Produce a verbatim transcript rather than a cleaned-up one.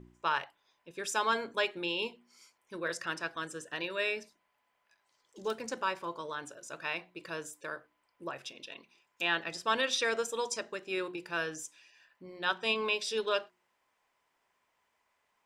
But if you're someone like me who wears contact lenses anyway, look into bifocal lenses, okay? Because they're life-changing. And I just wanted to share this little tip with you because nothing makes you look